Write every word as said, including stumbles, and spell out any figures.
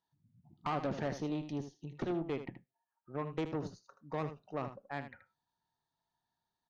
Other facilities included Rondebosch Golf Club and